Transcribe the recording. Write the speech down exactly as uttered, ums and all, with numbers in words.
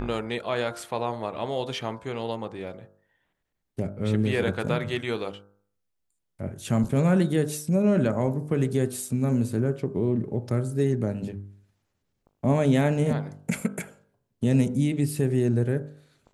örneği Ajax falan var ama o da şampiyon olamadı yani. Ya İşte bir öyle yere kadar zaten. geliyorlar. Ya Şampiyonlar Ligi açısından öyle. Avrupa Ligi açısından mesela çok o, o tarz değil bence. Ama yani Yani yine iyi bir seviyelere